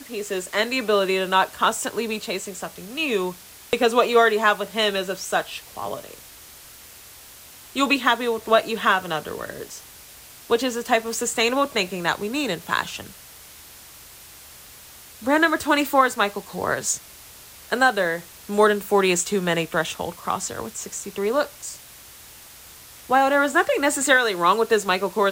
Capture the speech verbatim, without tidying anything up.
pieces and the ability to not constantly be chasing something new because what you already have with him is of such quality. You'll be happy with what you have, in other words, which is the type of sustainable thinking that we need in fashion. Brand number twenty-four is Michael Kors. Another more than forty is too many threshold crosser with sixty-three looks. While there was nothing necessarily wrong with this Michael Kors